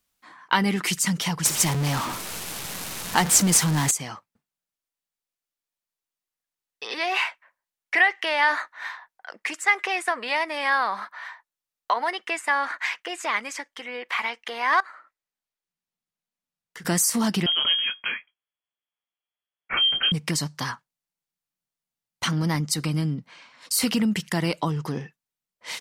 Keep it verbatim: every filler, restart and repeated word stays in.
아내를 귀찮게 하고 싶지 않네요. 아침에 전화하세요. 예, 그럴게요. 귀찮게 해서 미안해요. 어머니께서 깨지 않으셨기를 바랄게요. 그가 수화기를 느껴졌다. 방문 안쪽에는 쇠기름 빛깔의 얼굴,